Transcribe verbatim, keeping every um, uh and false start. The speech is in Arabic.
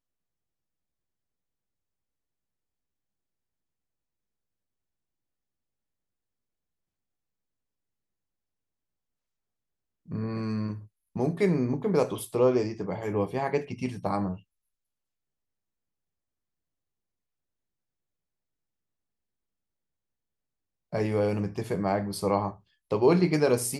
مم. ممكن ممكن بتاعت استراليا دي تبقى حلوة، في حاجات كتير تتعمل. ايوه ايوه، انا متفق معاك بصراحة. طب قول لي كده، رسيني